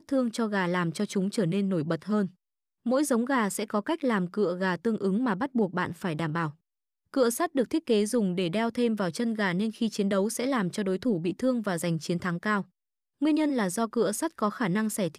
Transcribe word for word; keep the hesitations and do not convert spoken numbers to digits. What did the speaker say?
thương cho gà làm cho chúng trở nên nổi bật hơn. Mỗi giống gà sẽ có cách làm cựa gà tương ứng mà bắt buộc bạn phải đảm bảo. Cựa sắt được thiết kế dùng để đeo thêm vào chân gà nên khi chiến đấu sẽ làm cho đối thủ bị thương và giành chiến thắng cao. Nguyên nhân là do cựa sắt có khả năng xẻ thịt